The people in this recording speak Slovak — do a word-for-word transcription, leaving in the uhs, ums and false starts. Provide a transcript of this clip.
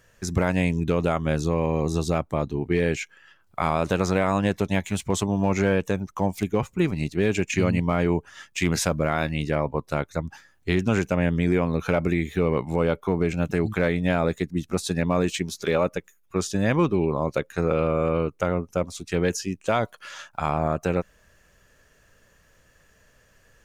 zbrane im dodáme zo, zo západu, vieš. A teraz reálne to nejakým spôsobom môže ten konflikt ovplyvniť, vieš, že či mm. oni majú čím sa brániť, alebo tak. Tam je jedno, že tam je milión chrabrých vojakov, vieš, na tej Ukrajine, ale keď by proste nemali čím strieľať, tak proste nebudú. No tak uh, tam, tam sú tie veci tak. A teraz